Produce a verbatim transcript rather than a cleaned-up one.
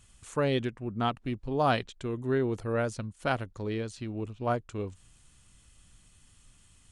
afraid it would not be polite to agree with her as emphatically as he would have liked to have.